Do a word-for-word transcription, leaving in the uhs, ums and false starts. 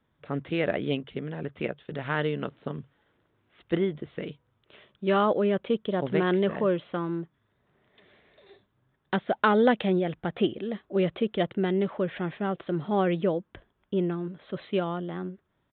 hantera gängkriminalitet. För det här är ju något som sprider sig. Ja, och jag tycker att människor som... Alltså alla kan hjälpa till. Och jag tycker att människor framförallt som har jobb inom socialen,